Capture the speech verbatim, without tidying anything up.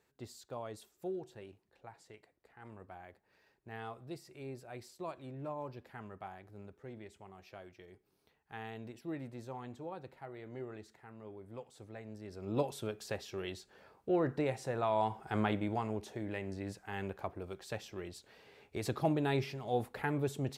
Disguise forty Classic camera bag. Now this is a slightly larger camera bag than the previous one I showed you, and it's really designed to either carry a mirrorless camera with lots of lenses and lots of accessories, or a D S L R and maybe one or two lenses and a couple of accessories. It's a combination of canvas material